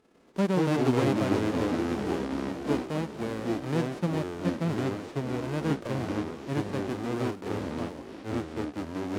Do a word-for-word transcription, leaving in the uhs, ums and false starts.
quite all led the way by the river, to a point where, amid somewhat thick underwood, another train intersected the road they were following.